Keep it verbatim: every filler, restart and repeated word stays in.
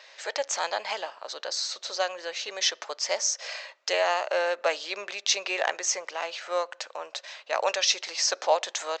wird der Zahn dann heller. Also das ist sozusagen dieser chemische Prozess, der äh, bei jedem Bleaching Gel ein bisschen gleich wirkt und ja unterschiedlich supported wird.